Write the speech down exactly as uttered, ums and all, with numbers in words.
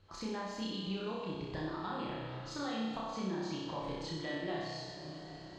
vaksinasi ideologi di tanah air selain vaksinasi covid sembilan belas.